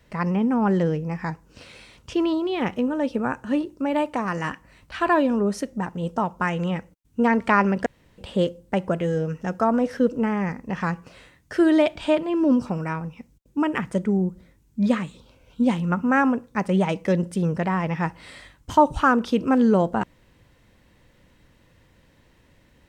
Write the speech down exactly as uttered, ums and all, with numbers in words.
กันแน่นอนเลยนะคะทีนี้เนี่ยเอ็มก็เลยคิดว่าเฮ้ยไม่ได้การละถ้าเรายังรู้สึกแบบนี้ต่อไปเนี่ยงานการมันก็เทะไปกว่าเดิมแล้วก็ไม่คืบหน้านะคะคือเละเทะในมุมของเราเนี่ยมันอาจจะดูใหญ่ใหญ่มากๆมันอาจจะใหญ่เกินจริงก็ได้นะคะพอความคิดมันลบอะ